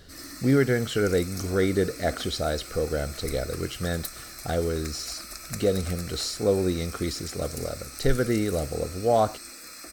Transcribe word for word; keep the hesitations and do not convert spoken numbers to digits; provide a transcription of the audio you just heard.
we were doing sort of a graded exercise program together, which meant I was getting him to slowly increase his level of activity, level of walk.